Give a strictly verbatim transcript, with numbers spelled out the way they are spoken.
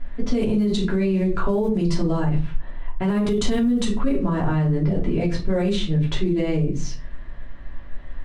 In a degree recalled me to life, and I determined to quit my island at the expiration of two days.